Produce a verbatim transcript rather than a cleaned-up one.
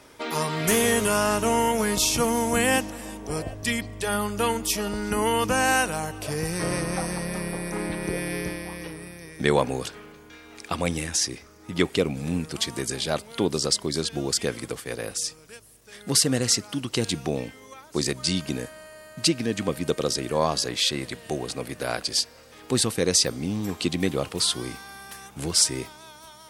I may not always show it, but deep down, don't you know that I care? Meu amor, amanhece e eu quero muito te desejar todas as coisas boas que a vida oferece. Você merece tudo que é de bom, pois é digna, digna de uma vida prazerosa e cheia de boas novidades, pois oferece a mim o que de melhor possui, você.